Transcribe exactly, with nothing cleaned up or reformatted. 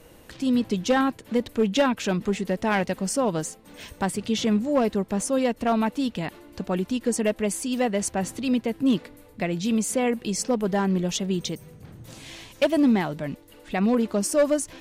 Këtimi të gjatë dhe të përgjakshëm për qytetarët e Kosovës, pasi kishin vuajtur pasojat traumatike të politikës represive dhe spastrimit etnik nga regjimi serb i Slobodan Miloševićit. Edhe në Melbourne, flamuri i Kosovës